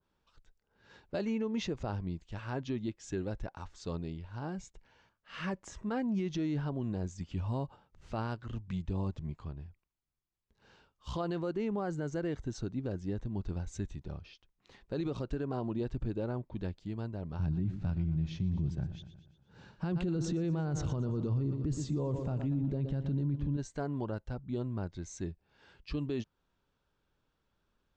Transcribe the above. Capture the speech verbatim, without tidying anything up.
ولی اینو میشه فهمید که هر جا یک ثروت افسانه‌ای هست حتما یه جایی همون نزدیکی ها فقر بیداد میکنه. خانواده ما از نظر اقتصادی وضعیت متوسطی داشت، ولی به خاطر مأموریت پدرم کودکی من در محله فقیرنشین گذشت. همکلاسی های من از خانواده های بسیار فقیری بودن که حتی نمیتونستن مرتب بیان مدرسه، چون به